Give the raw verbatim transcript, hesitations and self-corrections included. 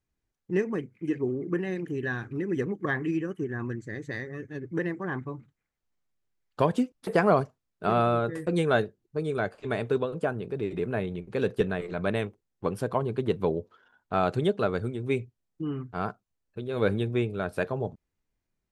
Nếu mà dịch vụ bên em thì là nếu mà dẫn một đoàn đi đó thì là mình sẽ sẽ bên em có làm không? Có chứ, chắc chắn rồi. Ờ, Ok. tất nhiên là tất nhiên là khi mà em tư vấn cho anh những cái địa điểm này, những cái lịch trình này, là bên em vẫn sẽ có những cái dịch vụ. Ờ, thứ nhất là về hướng dẫn viên. Ừ. Đó. Thứ nhất là về hướng dẫn viên là sẽ có một